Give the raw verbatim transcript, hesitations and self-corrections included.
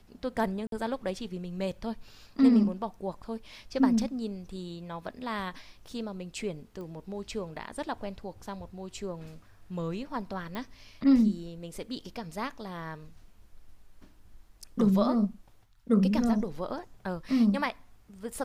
tôi cần, nhưng thực ra lúc đấy chỉ vì mình mệt thôi nên ừ. mình muốn bỏ cuộc thôi. Chứ bản ừ. chất nhìn thì nó vẫn là khi mà mình chuyển từ một môi trường đã rất là quen thuộc sang một môi trường mới hoàn toàn á, ừ. thì mình sẽ bị cái cảm giác là đổ Đúng vỡ rồi. Đúng cái cảm rồi. giác đổ vỡ. Ờ. Ừ. Nhưng mà